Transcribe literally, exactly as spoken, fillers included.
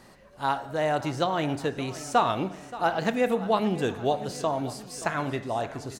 Uh, they are designed to be sung. Uh, have you ever wondered what the Psalms sounded like as a